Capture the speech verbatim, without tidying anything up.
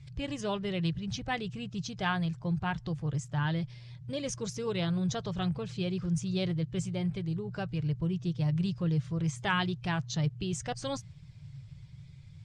per risolvere le principali criticità nel comparto forestale. Nelle scorse ore ha annunciato Franco Alfieri, consigliere del presidente De Luca per le politiche agricole e forestali, caccia e pesca. Sono